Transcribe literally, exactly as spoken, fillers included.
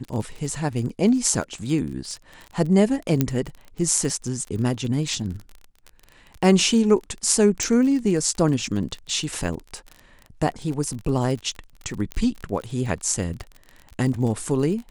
of his having any such views had never entered his sister's imagination, and she looked so truly the astonishment she felt that he was obliged to repeat what he had said, and more fully